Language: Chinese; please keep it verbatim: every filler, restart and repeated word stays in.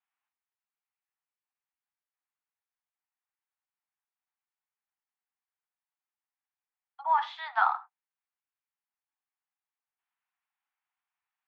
卧室呢？